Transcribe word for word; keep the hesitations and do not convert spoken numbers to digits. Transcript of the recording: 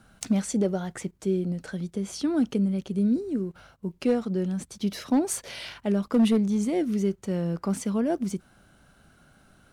Merci d'avoir accepté notre invitation à Canal Academy, au, au cœur de l'Institut de France. Alors, comme je le disais, vous êtes euh, cancérologue, vous êtes